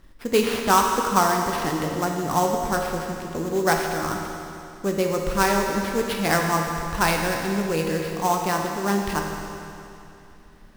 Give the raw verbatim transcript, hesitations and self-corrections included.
So they stopped the car and descended, lugging all the parcels into the little restaurant, where they were piled into a chair while the proprietor and the waiters all gathered around Tessa.